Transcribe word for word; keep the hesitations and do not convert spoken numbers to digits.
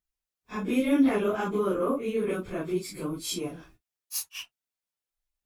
Abiriyo ndalo aboro iyudo prabich gauchiel.